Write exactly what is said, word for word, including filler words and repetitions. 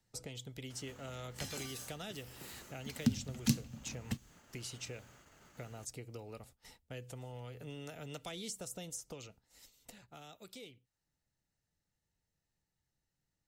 конечно, перейти, которые есть в Канаде, они, конечно, выше, чем тысяча канадских долларов. Поэтому на, на поесть останется тоже. Окей.